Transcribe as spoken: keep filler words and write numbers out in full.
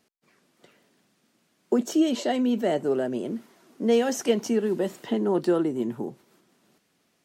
Wyt ti eisiau i mi feddwl am un, neu oes gen ti rywbeth penodol iddyn nhw?